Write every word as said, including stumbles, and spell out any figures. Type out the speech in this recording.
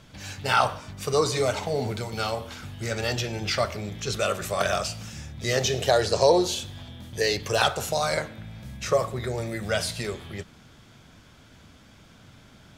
Now, for those of you at home who don't know, we have an engine in the truck in just about every firehouse. The engine carries the hose, they put out the fire, truck, we go in, we rescue. We